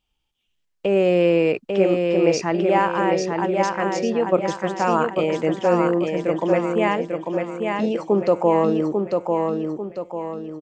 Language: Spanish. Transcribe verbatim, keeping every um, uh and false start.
Eh, que, que me salía eh, que me al, al descansillo, porque esto estaba eh, dentro de un centro comercial, y junto con, y junto con, junto con